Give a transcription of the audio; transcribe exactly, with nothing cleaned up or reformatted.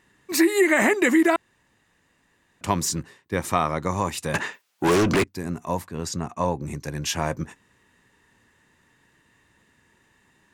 Sie Ihre Hände wieder! Thompson, der Fahrer, gehorchte. Will blickte in aufgerissene Augen hinter den Scheiben.